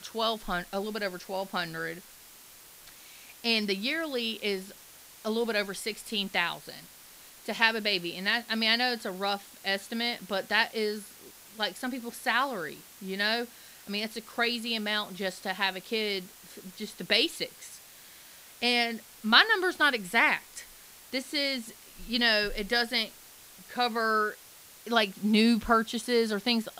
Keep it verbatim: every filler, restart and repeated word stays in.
twelve hundred, a little bit over twelve hundred, and the yearly is a little bit over sixteen thousand to have a baby. And that, I mean, I know it's a rough estimate, but that is like some people's salary, you know? I mean, it's a crazy amount just to have a kid, just the basics. And my number's not exact. This is, you know, it doesn't cover like new purchases or things